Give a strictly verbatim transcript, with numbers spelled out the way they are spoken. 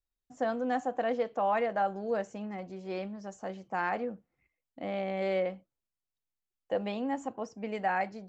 pensando nessa trajetória da Lua, assim, né, de Gêmeos a Sagitário, é, também nessa possibilidade